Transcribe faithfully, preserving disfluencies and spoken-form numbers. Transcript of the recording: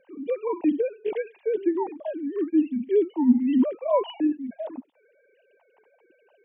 und um die beste Rechtfertigung allen möglichen Irrtums niemals ausschließen kann.